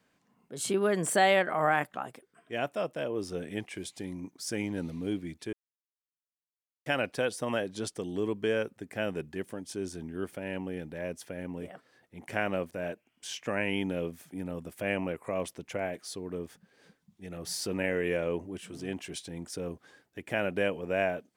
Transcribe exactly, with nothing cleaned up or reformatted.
But she wouldn't say it or act like it. Yeah, I thought that was an interesting scene in the movie, too. Kind of touched on that just a little bit, the kind of the differences in your family and Dad's family, yeah. and kind of that strain of, you know, the family across the tracks sort of, you know, scenario, which was interesting. So they kind of dealt with that.